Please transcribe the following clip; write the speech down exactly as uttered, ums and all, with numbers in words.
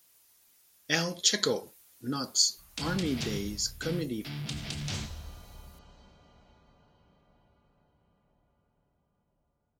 El Checo Nuts Army Days comedy